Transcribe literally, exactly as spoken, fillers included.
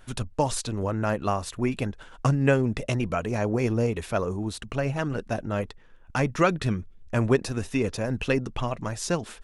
to Boston one night last week, and unknown to anybody I waylaid a fellow who was to play Hamlet that night. I drugged him and went to the theatre and played the part myself.